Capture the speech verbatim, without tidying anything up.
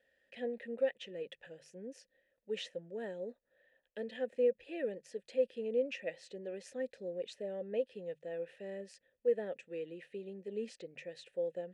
can congratulate persons, wish them well, and have the appearance of taking an interest in the recital which they are making of their affairs without really feeling the least interest for them.